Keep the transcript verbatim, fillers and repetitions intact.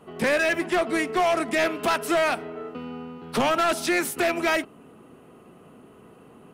テレビ局イコール原発、このシステムが